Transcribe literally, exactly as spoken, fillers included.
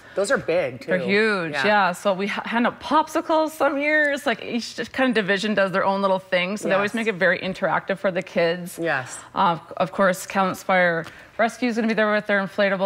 Those are big, too. They're huge, yeah. yeah. So we hand out popsicles some years. Like, each kind of division does their own little thing. So yes. they always make it very interactive for the kids. Yes. Uh, of course, Kamloops Fire Rescue is going to be there with their inflatable